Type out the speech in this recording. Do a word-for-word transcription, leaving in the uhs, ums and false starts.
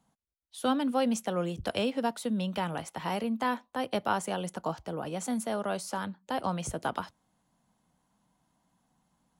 Suomen Voimisteluliitto ei hyväksy minkäänlaista häirintää tai epäasiallista kohtelua jäsenseuroissaan tai omissa tapahtumissaan.